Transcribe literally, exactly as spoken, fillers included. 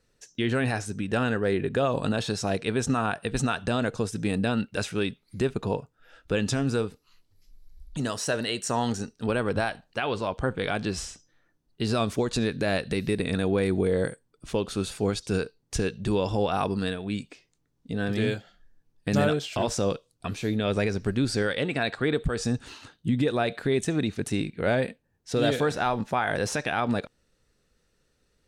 your joint has to be done and ready to go. And that's just like, if it's not, if it's not done or close to being done, that's really difficult. But in terms of, you know, seven, eight songs and whatever, that, that was all perfect. I just, it's unfortunate that they did it in a way where folks was forced to, to do a whole album in a week. You know what I mean? Yeah. And no, then also, I'm sure, you know, as like as a producer or any kind of creative person, you get like creativity fatigue, right? So that yeah. first album, fire. The second album, like,